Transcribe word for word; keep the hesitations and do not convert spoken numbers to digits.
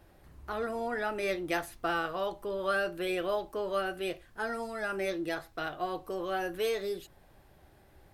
Allons la mère Gaspard, encore un verre, encore un verre. Allons la mère Gaspard, encore un verre.